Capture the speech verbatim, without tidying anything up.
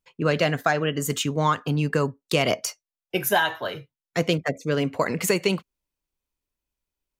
You identify what it is that you want and you go get it. Exactly. I think that's really important because I think